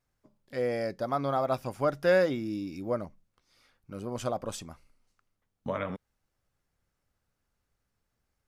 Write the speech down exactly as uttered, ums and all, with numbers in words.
Eh, te mando un abrazo fuerte y, y bueno, nos vemos a la próxima. Bueno.